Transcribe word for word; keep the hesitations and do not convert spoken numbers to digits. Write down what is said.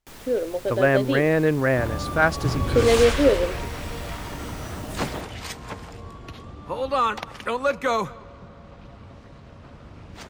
The lamb ran and ran as fast as he could. Hold on, don't let go.